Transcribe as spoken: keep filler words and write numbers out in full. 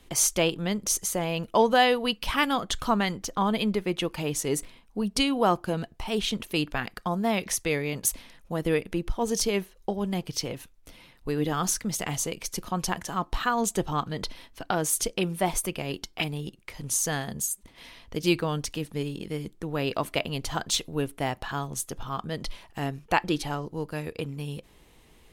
a statement saying, although we cannot comment on individual cases, we do welcome patient feedback on their experience, whether it be positive or negative. We would ask Mister Essex to contact our PALS department for us to investigate any concerns. They do go on to give me the, the way of getting in touch with their PALS department. Um, that detail will go in the